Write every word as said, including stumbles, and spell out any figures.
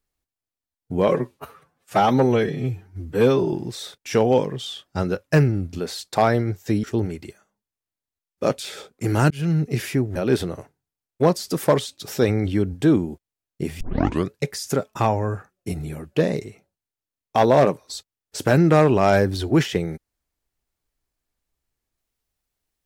Work, family, bills, chores, and the endless time thief social media. But imagine if you were a listener. What's the first thing you'd do if you had an extra hour in your day? A lot of us spend our lives wishing